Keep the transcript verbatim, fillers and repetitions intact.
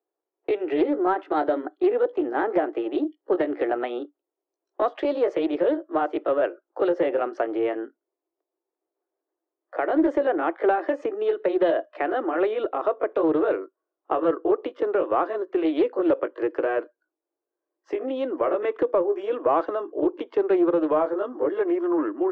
இன்று மார்ச் மாதம் இருபத்தி நான்காம் தேதி புதன்கிழமை. ஆஸ்திரேலிய செய்திகள் வாசிப்பவர் குலசேகரம் சஞ்சயன். கடந்த சில நாட்களாக சிட்னியில் பெய்த கனமழையில் அகப்பட்ட ஒருவர் அவர் ஓட்டிச் சென்ற வாகனத்திலேயே கொல்லப்பட்டிருக்கிறார். சிட்னியின் வடமேற்கு பகுதியில் வாகனம் ஓட்டிச் சென்ற இவரது வாகனம் வெள்ள நீரினுள்